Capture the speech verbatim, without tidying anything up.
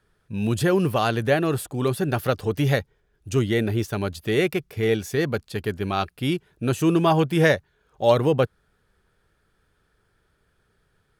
مجھے ان والدین اور اسکولوں سے نفرت ہوتی ہے جو یہ نہیں سمجھتے کہ کھیل سے بچے کے دماغ کی نشوونما ہوتی ہے اور وہ بچ